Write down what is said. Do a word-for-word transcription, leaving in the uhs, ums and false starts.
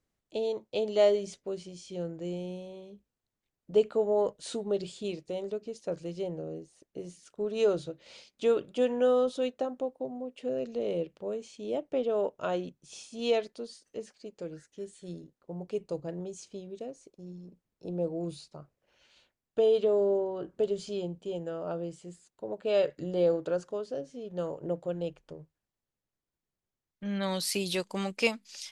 en, en la disposición de, de cómo sumergirte en lo que estás leyendo. Es, es curioso. Yo, yo no soy tampoco mucho de leer poesía, pero hay ciertos escritores que sí, como que tocan mis fibras y, y me gusta. Pero, pero sí entiendo, a veces como que leo otras cosas y no, no conecto. No, sí, yo como que